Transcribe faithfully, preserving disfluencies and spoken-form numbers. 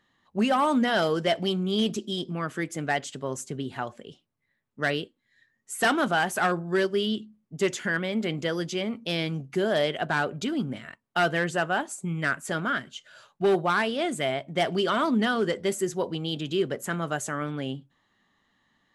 We all know that we need to eat more fruits and vegetables to be healthy, right? Some of us are really determined and diligent and good about doing that. Others of us, not so much. Well, why is it that we all know that this is what we need to do, but some of us are only